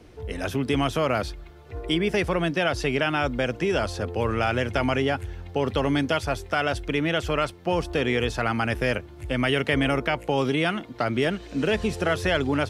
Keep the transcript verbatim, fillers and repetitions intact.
en las últimas horas. Ibiza y Formentera seguirán advertidas por la alerta amarilla por tormentas hasta las primeras horas posteriores al amanecer. En Mallorca y Menorca podrían también registrarse algunas